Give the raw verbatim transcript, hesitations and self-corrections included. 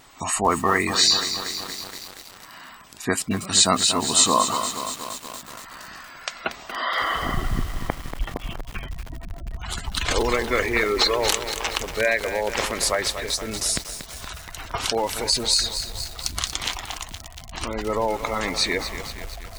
Foy Breeze, fifteen percent silver sod. So what I got here is all a bag of all different size pistons, orifices. I got all kinds here.